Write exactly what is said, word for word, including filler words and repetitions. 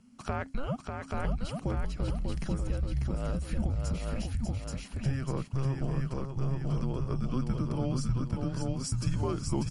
Ragnar, Ragnar, ich freue mich heute mit Christian über Führung zu sprechen. Hey Ragnar, hey Ragnar, und alle Leute da draußen, Leute da draußen, Thema ist los.